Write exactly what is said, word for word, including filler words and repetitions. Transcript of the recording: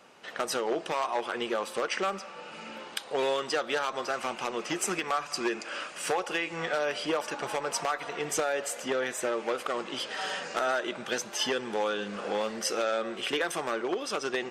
ganz Europa, auch einige aus Deutschland. Und ja, wir haben uns einfach ein paar Notizen gemacht zu den Vorträgen äh, hier auf der Performance Marketing Insights, die euch jetzt der Wolfgang und ich äh, eben präsentieren wollen. Und ähm, ich lege einfach mal los. Also den